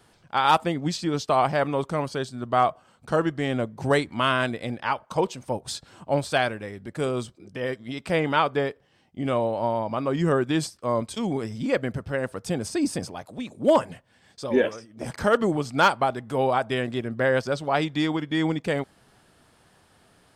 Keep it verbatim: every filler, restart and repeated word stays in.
I, I think we should start having those conversations about Kirby being a great mind and out coaching folks on Saturdays, because there, it came out that, you know, um, I know you heard this um, too. He had been preparing for Tennessee since like week one. So yes. uh, Kirby was not about to go out there and get embarrassed. That's why he did what he did when he came.